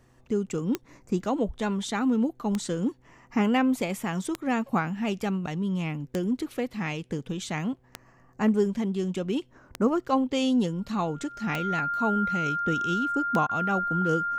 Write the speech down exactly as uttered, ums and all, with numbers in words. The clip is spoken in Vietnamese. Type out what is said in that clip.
tiêu chuẩn thì có một trăm sáu mươi mốt công xưởng, hàng năm sẽ sản xuất ra khoảng hai trăm bảy mươi nghìn tấn chất phế thải từ thủy sản. Anh Vương Thanh Dương cho biết, đối với công ty nhận thầu chất thải là không thể tùy ý vứt bỏ ở đâu cũng được,